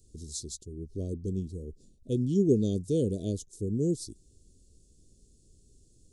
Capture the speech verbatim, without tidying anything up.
little sister, replied Benito, and you were not there to ask for mercy.